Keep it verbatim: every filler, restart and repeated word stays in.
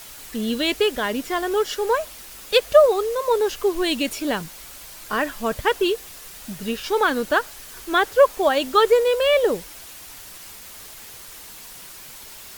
ফ্রিওয়েতে গাড়ি চালানোর সময় একটু অন্যমনস্ক হয়ে গেছিলাম, আর হঠাৎই দৃশ্যমানতা মাত্র কয়েক গজে নেমে এলো।